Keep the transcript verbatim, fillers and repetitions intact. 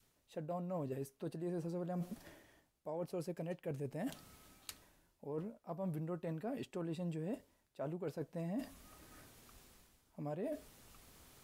Shut down ना हो जाए। तो चलिए इसे सबसे पहले हम पावर सोर्स से कनेक्ट कर देते हैं और अब हम विंडो टेन का इंस्टॉलेशन जो है चालू कर सकते हैं हमारे